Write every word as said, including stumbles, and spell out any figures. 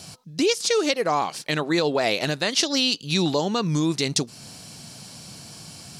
These two hit it off in a real way, and eventually Euloma moved into